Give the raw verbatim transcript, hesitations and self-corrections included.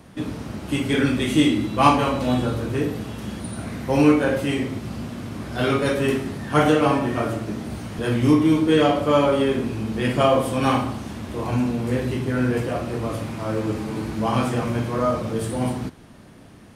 की किरण दिखी गाँव गाँव पहुँच जाते थे। होम्योपैथी, एलोपैथी हर जगह हम दिखा चुके थे। जब यूट्यूब पे आपका ये देखा और सुना तो हम उमेर की किरण लेके आपके पास आए हुए, वहाँ से हमने थोड़ा रिस्पॉन्स